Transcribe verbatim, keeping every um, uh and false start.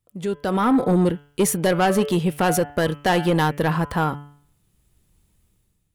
جو تمام عمر اس دروازے کی حفاظت پر تعینات رہا تھا۔